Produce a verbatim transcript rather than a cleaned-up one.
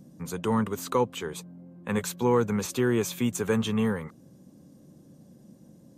adorned with sculptures and explore the mysterious feats of engineering.